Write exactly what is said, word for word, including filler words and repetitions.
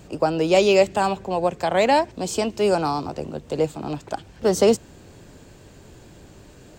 Y cuando ya llegué, estábamos como por carrera, me siento y digo, no, no tengo el teléfono, no está. Pensé que